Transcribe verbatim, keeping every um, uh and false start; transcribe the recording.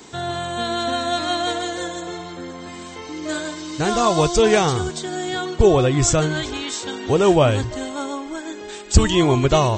难道我这样过我的一生，我的吻注定吻不到